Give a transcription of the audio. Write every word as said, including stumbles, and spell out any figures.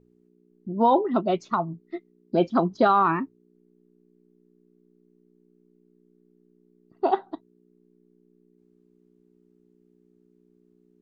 Vốn là mẹ chồng, mẹ chồng cho hả?